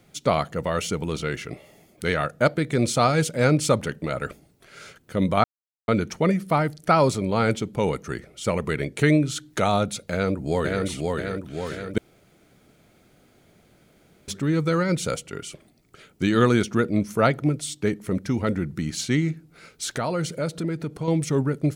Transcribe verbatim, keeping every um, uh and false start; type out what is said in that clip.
stock of our civilization. They are epic in size and subject matter, combined into twenty-five thousand lines of poetry celebrating kings, gods, and warriors. And warrior, and warrior. The history of their ancestors. The earliest written fragments date from two hundred B C. Scholars estimate the poems were written